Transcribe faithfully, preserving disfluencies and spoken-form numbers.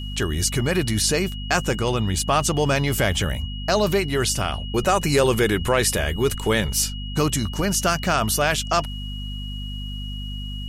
is committed to safe, ethical, and responsible manufacturing. Elevate your style without the elevated price tag with Quince. Go to quince dot com slash up.